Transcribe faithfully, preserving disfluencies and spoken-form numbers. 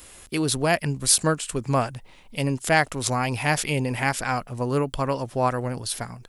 It was wet and besmirched with mud, and in fact was lying half in and half out of a little puddle of water when it was found.